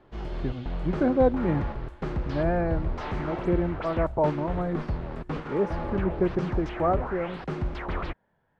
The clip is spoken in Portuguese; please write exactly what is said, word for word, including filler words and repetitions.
De verdade mesmo, né? Não querendo pagar pau não, mas esse filme T trinta e quatro é um